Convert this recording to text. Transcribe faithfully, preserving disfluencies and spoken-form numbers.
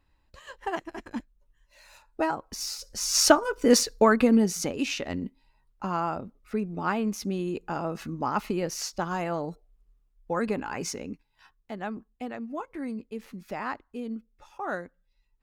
Well, s- some of this organization uh, reminds me of mafia style organizing. And I'm and I'm wondering if that in part